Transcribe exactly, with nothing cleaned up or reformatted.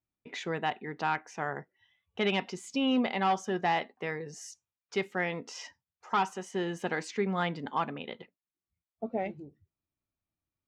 make sure that your docs are getting up to steam, and also that there's different processes that are streamlined and automated. Okay. Mm-hmm.